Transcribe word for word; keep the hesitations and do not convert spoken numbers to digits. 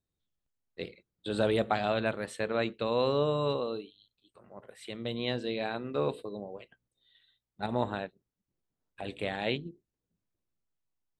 Eh, yo ya había pagado la reserva y todo, y, y como recién venía llegando, fue como, bueno, vamos al, al que hay.